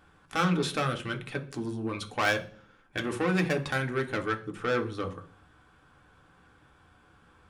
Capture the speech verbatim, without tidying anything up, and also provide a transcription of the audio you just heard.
Profound astonishment kept the little ones quiet, and before they had time to recover, the prayer was over.